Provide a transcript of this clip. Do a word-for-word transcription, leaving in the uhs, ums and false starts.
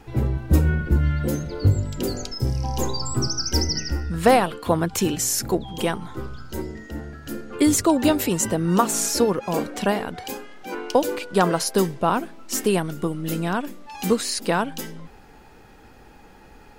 Välkommen till skogen. I skogen finns det massor av träd. Och gamla stubbar, stenbumlingar, buskar.